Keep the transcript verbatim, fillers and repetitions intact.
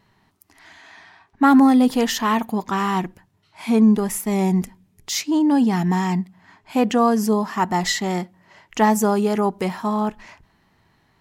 ممالک شرق و غرب، هند و سند، چین و یمن، حجاز و حبشه، جزایر و بحار